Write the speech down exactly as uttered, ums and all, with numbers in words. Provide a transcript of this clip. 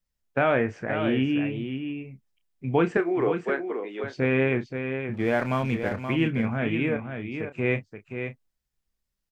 ¿Sabes? ¿Sabes? Ahí voy seguro, voy pues, seguro, porque yo pues, porque yo sé, sé, yo he armado mi yo he armado mi perfil, mi hoja de perfil, mi vida, hoja de sé vida, que sé que